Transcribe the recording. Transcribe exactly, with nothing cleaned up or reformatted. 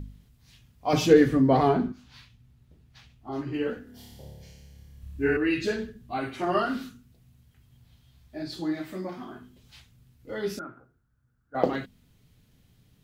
I'll show you from behind. I'm here. They're reaching. I turn and swing it from behind. Very simple. Got my